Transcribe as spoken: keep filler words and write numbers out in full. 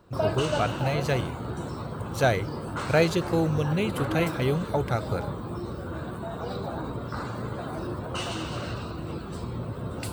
खौबो बारहोनाय जायो, जाय रायजोखौ मोननै जुथाइ हायुं आवथाफोर